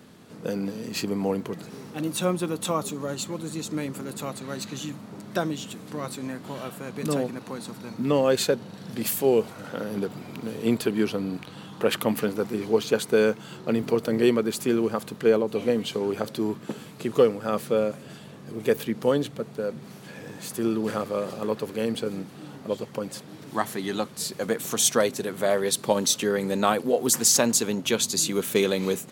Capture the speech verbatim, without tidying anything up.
then it's even more important. And in terms of the title race, what does this mean for the title race? Because you've damaged Brighton there quite a fair bit, no, taking the points off them. No, I said before uh, in the interviews and press conference that it was just uh, an important game, but still we have to play a lot of games, so we have to keep going. We have uh, we get three points, but uh, still we have a, a lot of games and a lot of points. Rafa, you looked a bit frustrated at various points during the night. What was the sense of injustice you were feeling with